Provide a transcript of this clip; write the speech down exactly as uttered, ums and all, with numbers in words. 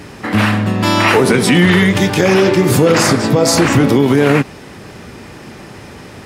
Osais-tu qui quelquefois se passe plus trop bien?